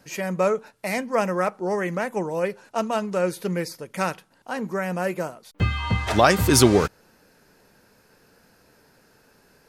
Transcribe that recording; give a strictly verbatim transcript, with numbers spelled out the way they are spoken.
DeChambeau and runner-up Rory McIlroy among those to miss the cut. I'm Graham Agars. Life is a work.